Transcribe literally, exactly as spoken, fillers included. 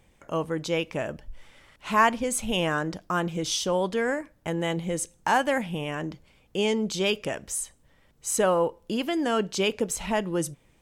over Jacob, had his hand on his shoulder and then his other hand in Jacob's. So even though Jacob's head was